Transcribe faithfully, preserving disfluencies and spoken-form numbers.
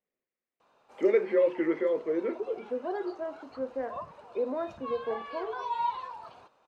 Tu vois la différence que je veux faire entre les deux? Je vois la différence que tu veux faire. Et moi, ce que je comprends,